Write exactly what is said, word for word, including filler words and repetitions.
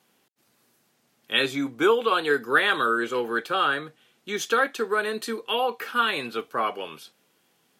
As you build on your grammars over time, you start to run into all kinds of problems.